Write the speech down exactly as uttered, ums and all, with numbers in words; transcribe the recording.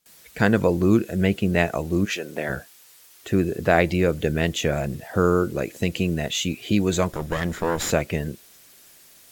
kind of allude making that allusion there to the, the idea of dementia and her like thinking that she he was Uncle Ben for a second.